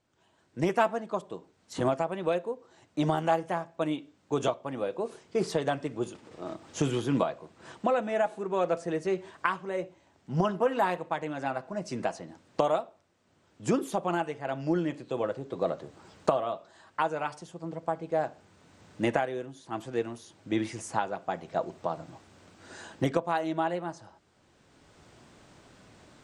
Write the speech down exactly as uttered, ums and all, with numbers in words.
नेता पनि कस्तो क्षमता पनि भएको, इमानदारिता पनि को जग पनि भएको, केही सैद्धान्तिक बुझ सुझबुझ पनि भएको। मलाई मेरा पूर्व अध्यक्षले चाहिँ आफूलाई मन पनि लागेको पार्टीमा जाँदा कुनै चिन्ता छैन, तर जुन सपना देखाएर मूल नेतृत्वबाट थियो त्यो गलत थियो। तर आज राष्ट्रिय स्वतन्त्र पार्टीका नेताहरू हेर्नुहोस्, सांसद हेर्नुहोस्, विविधशील साझा पार्टीका उत्पादन हो। नेकपा एमालेमा छ,